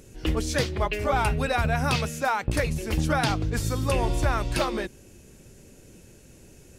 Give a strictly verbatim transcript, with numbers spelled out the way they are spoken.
or shake my pride without a homicide case and trial. It's a long time coming.